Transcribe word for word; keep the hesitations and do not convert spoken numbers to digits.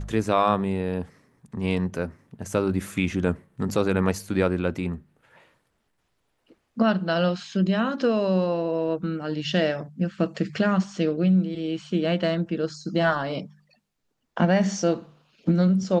altri esami e niente, è stato difficile. Non so se l'hai mai studiato il latino. Guarda, l'ho studiato mh, al liceo, io ho fatto il classico, quindi sì, ai tempi lo studiai. Adesso non so